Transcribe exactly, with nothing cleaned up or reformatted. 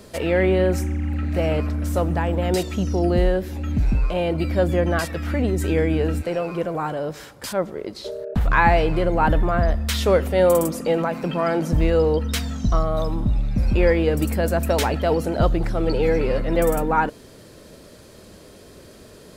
Areas that some dynamic people live, and because they're not the prettiest areas, they don't get a lot of coverage. I did a lot of my short films in like the Bronzeville um, area because I felt like that was an up and coming area, and there were a lot of